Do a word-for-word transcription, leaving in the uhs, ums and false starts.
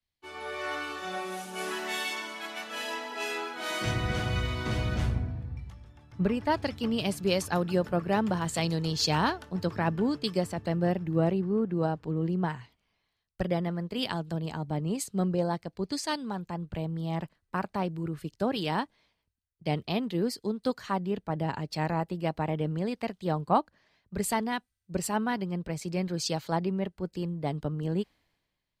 Berita terkini S B S Audio Program Bahasa Indonesia untuk Rabu tiga September dua ribu dua puluh lima. Perdana Menteri Anthony Albanese membela keputusan mantan Premier Partai Buruh Victoria dan Andrews untuk hadir pada acara tiga parade militer Tiongkok bersama, bersama dengan Presiden Rusia Vladimir Putin dan pemilik